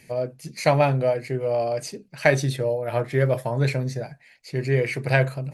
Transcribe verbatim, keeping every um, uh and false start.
呃几上万个这个气氦气球，然后直接把房子升起来，其实这也是不太可能。